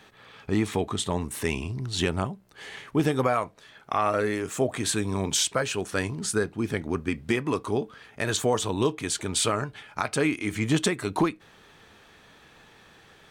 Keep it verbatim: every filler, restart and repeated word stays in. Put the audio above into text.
Are you focused on things, you know? We think about uh, focusing on special things that we think would be biblical. And as far as a look is concerned, I tell you, if you just take a quick